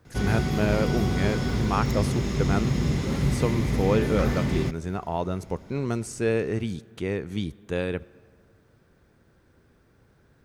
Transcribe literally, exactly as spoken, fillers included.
Med unge, primært da sorte menn som får ødelagt livene sine av den sporten, mens rike, hvite